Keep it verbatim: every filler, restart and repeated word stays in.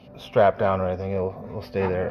strap down or anything, it'll, it'll stay there.